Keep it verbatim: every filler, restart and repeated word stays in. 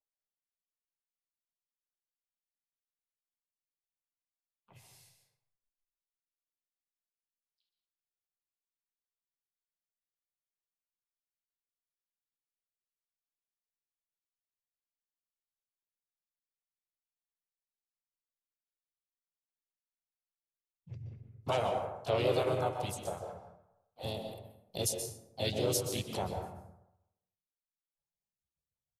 Bueno, te voy a dar una pista. Eh, es, ellos pican.